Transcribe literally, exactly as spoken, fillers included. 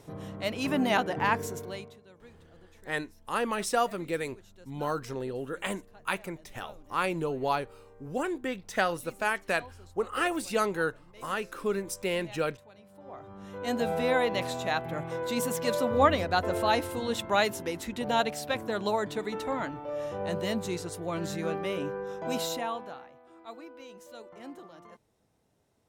And even now, the axe is laid to the root of the tree. And I myself am getting marginally older, and I can tell. I know why. One big tell is the fact that when I was younger, I couldn't stand Judge. In the very next chapter, Jesus gives a warning about the five foolish bridesmaids who did not expect their Lord to return. And then Jesus warns you and me, we shall die. Are we being so indolent?